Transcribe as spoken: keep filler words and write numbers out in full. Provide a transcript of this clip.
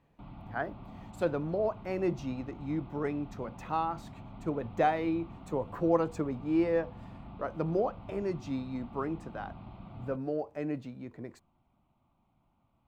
okay? So the more energy that you bring to a task, to a day, to a quarter, to a year, right? The more energy you bring to that, the more energy you can expect.